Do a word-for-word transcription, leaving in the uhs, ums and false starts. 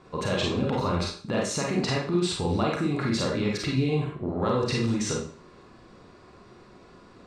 attaching with nipple clamps, that second tech boost will likely increase our E X P gain relatively